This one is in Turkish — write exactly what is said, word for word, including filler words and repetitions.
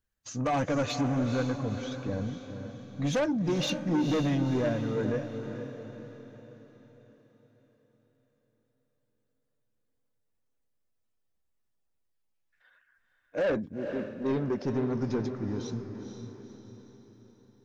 Aslında arkadaşlığımın üzerine konuştuk yani. Güzel, değişik bir deneyimdi yani öyle. Evet, benim de kedimin adı Cacık biliyorsun.